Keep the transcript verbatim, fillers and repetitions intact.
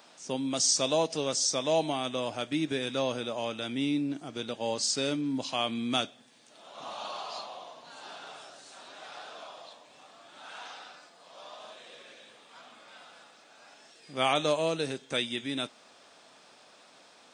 ثم الصلاة والسلام على حبیب اله العالمین ابی القاسم محمد. و علی آله الطیبین.